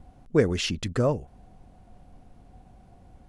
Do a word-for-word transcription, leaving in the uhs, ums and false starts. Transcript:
Where was she to go?